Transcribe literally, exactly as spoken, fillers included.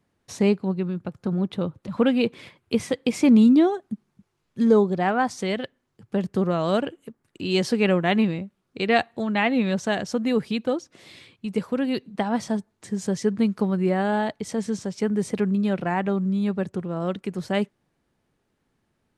sé, como que me impactó mucho. Te juro que ese, ese niño lograba ser perturbador y eso que era un anime. Era un anime, o sea, son dibujitos y te juro que daba esa sensación de incomodidad, esa sensación de ser un niño raro, un niño perturbador que tú sabes.